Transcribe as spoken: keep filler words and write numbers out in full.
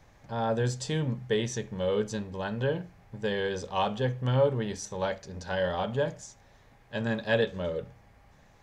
Uh, there's two basic modes in Blender. There's object mode, where you select entire objects, and then edit mode.